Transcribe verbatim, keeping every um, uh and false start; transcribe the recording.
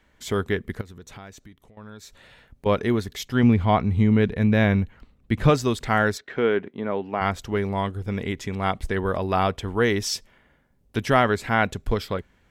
circuit because of its high-speed corners, but it was extremely hot and humid. And then because those tires could, you know, last way longer than the eighteen laps they were allowed to race, the drivers had to push like